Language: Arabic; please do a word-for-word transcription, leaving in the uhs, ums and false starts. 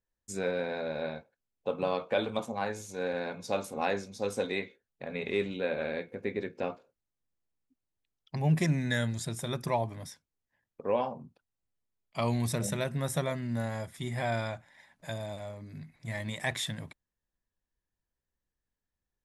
آه، طب لو هتكلم مثلا عايز آه، مسلسل، عايز مسلسل ايه يعني؟ ايه الكاتيجوري بتاعته؟ ممكن مسلسلات رعب مثلا، رعب. او مسلسلات مثلا فيها آم، يعني اكشن او